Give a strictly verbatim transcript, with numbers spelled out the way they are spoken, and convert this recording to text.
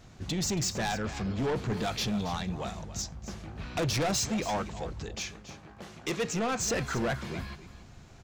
reducing spatter from your production line welds. Adjust the arc voltage. If it's not set correctly,